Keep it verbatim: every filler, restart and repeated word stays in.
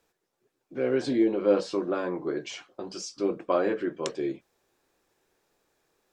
There is a universal language understood by everybody.